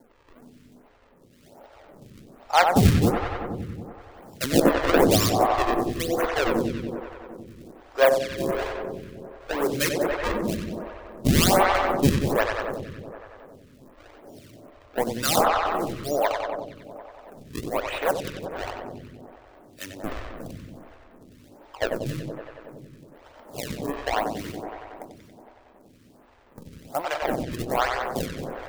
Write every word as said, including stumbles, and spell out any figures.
Article I'm going to